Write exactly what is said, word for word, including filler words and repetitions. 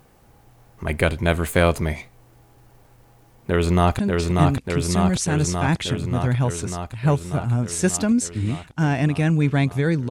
My gut had never failed me. There was a knock. There was a knock. There was a knock. Consumer satisfaction with our health health systems, and again, we rank very low.